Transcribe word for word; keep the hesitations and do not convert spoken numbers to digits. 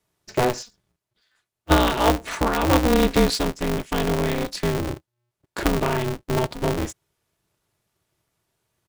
guys. Uh, I'll probably do something to find a way to combine multiple